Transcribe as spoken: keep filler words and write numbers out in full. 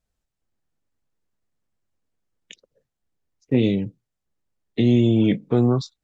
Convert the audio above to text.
Sí, y pues no sé.